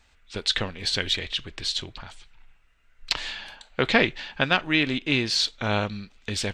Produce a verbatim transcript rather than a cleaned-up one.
that's currently associated with this toolpath. Okay, and that really is um, is everything.